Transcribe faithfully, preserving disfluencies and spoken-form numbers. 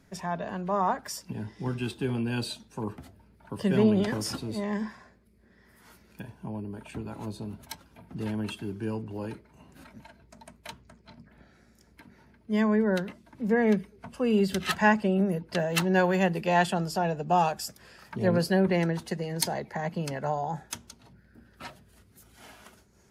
Is how to unbox. Yeah, we're just doing this for, for filming purposes. Yeah. Okay, I want to make sure that wasn't damage to the build plate. Yeah, we were very pleased with the packing. That uh, even though we had the gash on the side of the box, yeah, there was no damage to the inside packing at all.